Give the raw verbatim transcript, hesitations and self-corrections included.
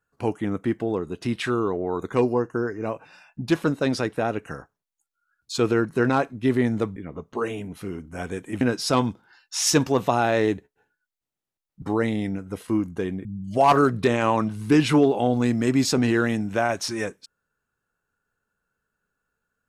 poking the people or the teacher or the coworker, you know, different things like that occur. So they're they're not giving the, you know, the brain food that it, even at some simplified brain, the food they need, watered down, visual only, maybe some hearing, that's it.